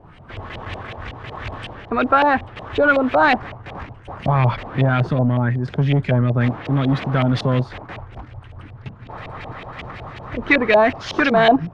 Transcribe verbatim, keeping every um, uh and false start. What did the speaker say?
I'm on fire! John, I'm on fire! Oh, yeah, so am I. It's because you came, I think. I'm not used to dinosaurs. I killed a guy. Killed a man.